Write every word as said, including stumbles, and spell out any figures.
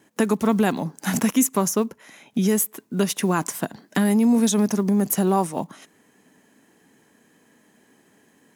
tego problemu w taki sposób jest dość łatwe. Ale nie mówię, że my to robimy celowo.